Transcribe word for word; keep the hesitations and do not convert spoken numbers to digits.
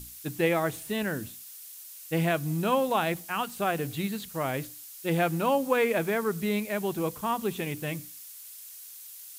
that they are sinners. They have no life outside of Jesus Christ. They have no way of ever being able to accomplish anything.